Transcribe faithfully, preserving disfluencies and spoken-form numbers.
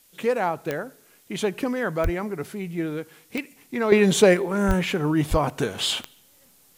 kid out there. He said, come here, buddy, I'm going to feed you. The... He, you know, he didn't say, well, I should have rethought this.